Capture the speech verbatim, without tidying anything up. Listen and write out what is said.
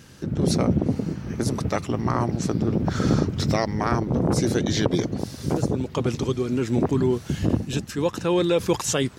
الدوسة لازمك تتأقلم معهم وتتعامل معهم بصفة إيجابية. بالنسبة لمقابلة غدوة نجم نقولوا جت في وقتها ولا في وقت صعيب؟